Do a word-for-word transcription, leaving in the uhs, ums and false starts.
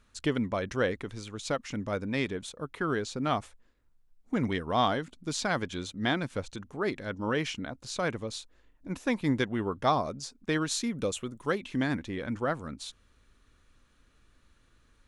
given by Drake of his reception by the natives are curious enough. When we arrived, the savages manifested great admiration at the sight of us, and thinking that we were gods, they received us with great humanity and reverence.